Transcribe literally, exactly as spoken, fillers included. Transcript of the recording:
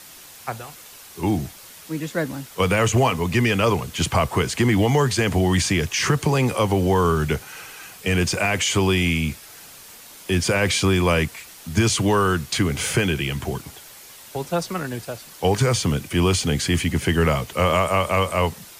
I don't. Ooh. We just read one. Well, there's one. Well, give me another one. Just pop quiz. Give me one more example where we see a tripling of a word, and it's actually, it's actually like this word to infinity important. Old Testament or New Testament? Old Testament. If you're listening, see if you can figure it out. Uh, I'll, I'll, I'll